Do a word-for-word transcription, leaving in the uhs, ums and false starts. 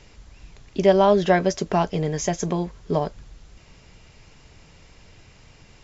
it allows drivers to park in an accessible lot